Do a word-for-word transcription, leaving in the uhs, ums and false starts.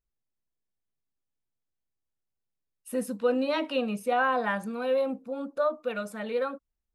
Se suponía que iniciaba a las nueve en punto, pero salieron